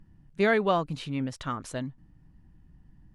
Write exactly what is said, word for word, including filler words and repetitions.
Very well, continued Miss Thompson.